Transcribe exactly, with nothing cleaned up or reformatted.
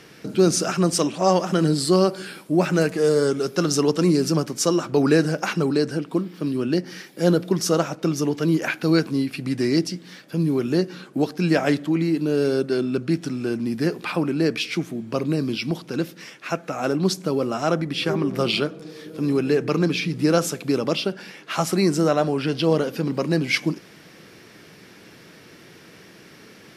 احنا نصلحوها واحنا نهزوها، واحنا التلفزه الوطنيه زي ما تتصلح باولادها، احنا اولادها الكل، فهمني ولا؟ انا بكل صراحه التلفزه الوطنيه احتوتني في بداياتي، فهمني ولا؟ وقت اللي عيطوا لي لبيت النداء، وبحول الله باش تشوفوا برنامج مختلف حتى على المستوى العربي باش يعمل ضجه، فهمني ولا؟ برنامج فيه دراسه كبيره برشا، حصريا زاد على موجات جوهره اف ام. البرنامج باش يكون